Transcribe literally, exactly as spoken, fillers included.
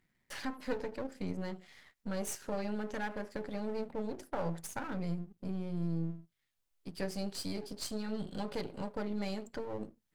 terapeuta que eu fiz, né? Mas foi uma terapeuta que eu criei um vínculo muito forte, sabe? E, e que eu sentia que tinha um, um acolhimento